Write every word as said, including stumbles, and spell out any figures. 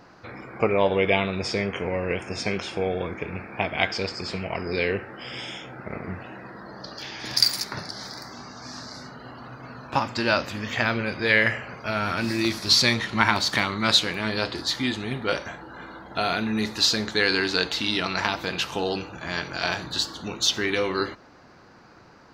put it all the way down in the sink, or if the sink's full, I can have access to some water there. Um, popped it out through the cabinet there, uh, underneath the sink. My house is kind of a mess right now, you have to excuse me, but uh, underneath the sink there, there's a T on the half inch cold, and uh, just went straight over.